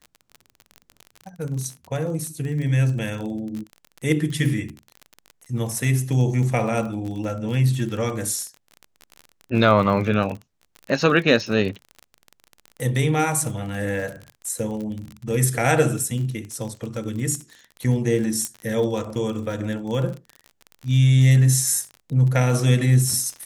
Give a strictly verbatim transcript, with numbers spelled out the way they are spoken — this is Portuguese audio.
Cara, eu não sei qual é o stream mesmo? É o Apple T V. Não sei se tu ouviu falar do Ladrões de Drogas. Não, não vi não. É sobre o que essa daí? É bem massa, mano. É, são dois caras, assim, que são os protagonistas, que um deles é o ator Wagner Moura, e eles, no caso, eles